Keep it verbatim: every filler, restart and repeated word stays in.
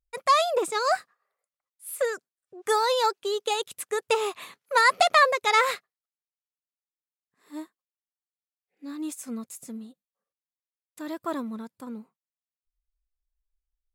いんでしょ？すっごい大きいケーキ作って待ってたんだから。え？何その包み？誰からもらったの？